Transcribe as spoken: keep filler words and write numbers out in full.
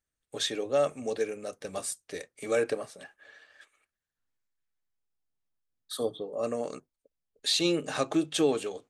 お城がモデルになってますって言われてますね。そうそう。あの、新白鳥城っ